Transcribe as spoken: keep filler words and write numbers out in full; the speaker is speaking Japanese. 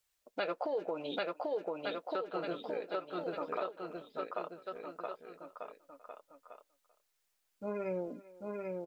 なんか交互になんか交互にちょっとずつちょっとずつちょっとずつちょっとずつちょっとずつうんうん